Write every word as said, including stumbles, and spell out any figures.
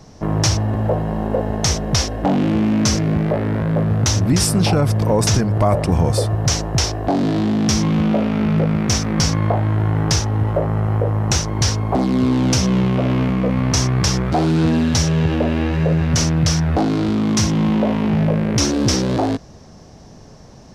Wissenschaft aus dem Bartelhaus.